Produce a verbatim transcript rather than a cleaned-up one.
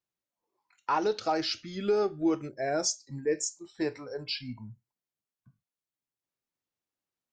Alle drei Spiele wurden erst im letzten Viertel entschieden.